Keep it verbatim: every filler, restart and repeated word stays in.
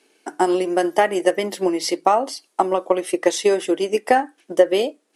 en l'Inventari de Béns Municipals amb la qualificació jurídica de bé